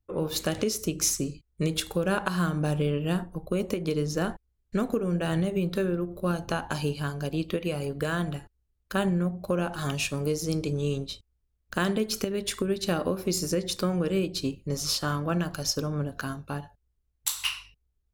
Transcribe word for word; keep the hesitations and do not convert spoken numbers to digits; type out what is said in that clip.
of Statistics nikikora aha mbarira okwetegyereza n'okurundaana ebintu ebirikukwata aha ihanga ryaitu erya Uganda kandi n'okukora aha nshonga ezindi nyingi. Kandi ekitebe ekikuru kya ofisi z'ekitongore eki nizishangwa na Kasiro muri Kampala.